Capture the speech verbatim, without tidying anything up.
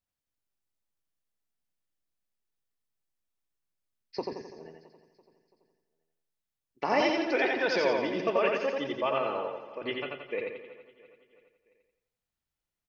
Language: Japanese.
そうですよね。だいぶトレンド賞、みんな真っ先にバナナを取り合って。